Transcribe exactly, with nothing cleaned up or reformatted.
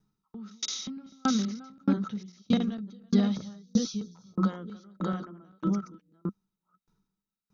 Ubushinwa, Mexico na Turukiya nabyo byashyize ku mugaragaro ingamba z'amatora